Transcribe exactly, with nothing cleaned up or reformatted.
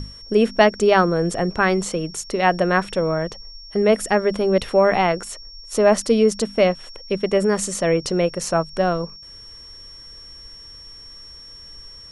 Leave back the almonds and pine seeds to add them afterward, and mix everything with four eggs, so as to use the fifth if it is necessary to make a soft dough.